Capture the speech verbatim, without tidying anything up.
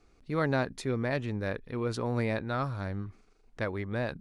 You are not to imagine that it was only at Nauheim that we met.